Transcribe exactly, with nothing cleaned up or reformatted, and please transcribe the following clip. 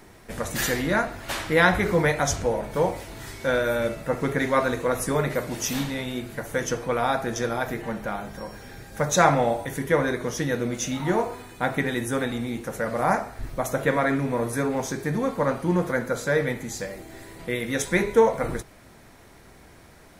pasticceria e anche come asporto eh, per quel che riguarda le colazioni, cappuccini, caffè, cioccolate, gelati e quant'altro. Facciamo, effettuiamo delle consegne a domicilio anche nelle zone limitrofe a Bra, basta chiamare il numero zero uno sette due quarantuno trentasei ventisei e vi aspetto per questo.